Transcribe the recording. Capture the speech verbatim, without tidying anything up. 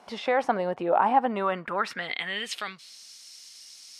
to share something with you. I have a new endorsement, and it is from